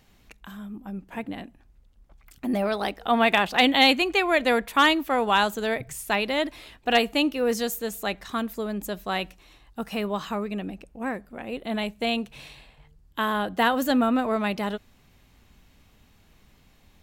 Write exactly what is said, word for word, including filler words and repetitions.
um, I'm pregnant. And they were like, oh my gosh. I, and I think they were they were trying for a while, so they were excited. But I think it was just this like confluence of like, okay, well, how are we going to make it work, right? And I think uh, that was a moment where my dad